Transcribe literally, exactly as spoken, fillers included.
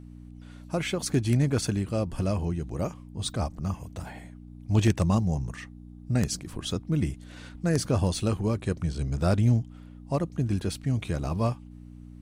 ہر شخص کے جینے کا سلیقہ بھلا ہو یا برا اس کا اپنا ہوتا ہے۔ مجھے تمام عمر نہ اس کی فرصت ملی نہ اس کا حوصلہ ہوا کہ اپنی ذمہ داریوں اور اپنی دلچسپیوں کے علاوہ